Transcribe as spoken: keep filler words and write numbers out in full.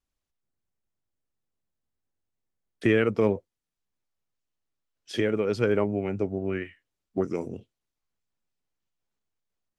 Cierto, cierto, ese era un momento muy, muy loco.